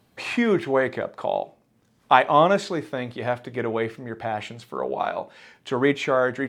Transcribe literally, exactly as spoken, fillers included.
Huge wake-up call. I honestly think you have to get away from your passions for a while to recharge,